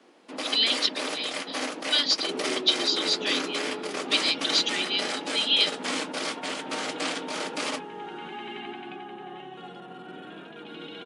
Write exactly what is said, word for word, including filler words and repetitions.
He later became the first Indigenous Australian to be named Australian of the Year.